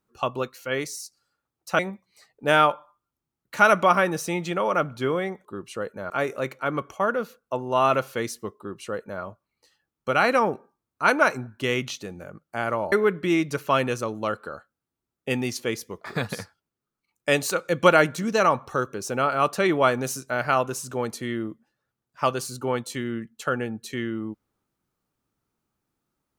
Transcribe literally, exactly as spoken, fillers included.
public face type. Now, kind of behind the scenes, you know what I'm doing? Groups right now. I like I'm a part of a lot of Facebook groups right now, but I don't I'm not engaged in them at all. I would be defined as a lurker in these Facebook groups. And so, but I do that on purpose. And I'll, I'll tell you why. And this is uh, how this is going to, how this is going to turn into